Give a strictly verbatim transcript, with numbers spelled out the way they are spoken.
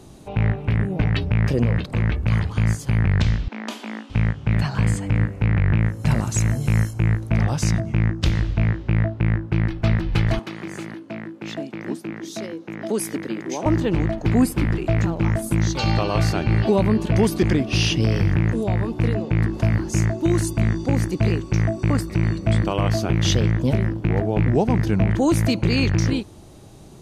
trenutku. Talasanje. Talasanje. Talasanje. Talasanje. Pusti priču. U ovom trenutku. Pusti priču. Talasanje. U ovom trenutku. Pusti priču. U ovom trenutku. Pusti. Pusti priču. Pusti priču. Talasanje. Šetnja. U ovom, u ovom trenutku. Pusti priču.